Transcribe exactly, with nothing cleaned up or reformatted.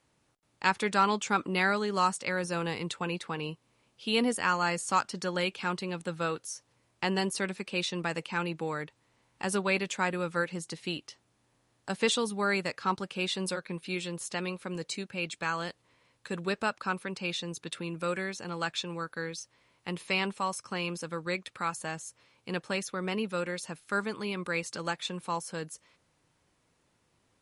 After Donald Trump narrowly lost Arizona in twenty twenty, he and his allies sought to delay counting of the votes and then certification by the county board as a way to try to avert his defeat. Officials worry that complications or confusion stemming from the two-page ballot could whip up confrontations between voters and election workers and fan false claims of a rigged process in a place where many voters have fervently embraced election falsehoods